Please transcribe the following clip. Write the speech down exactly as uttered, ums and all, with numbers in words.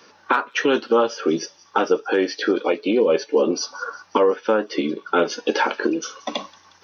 Actual adversaries, as opposed to idealized ones, are referred to as attackers.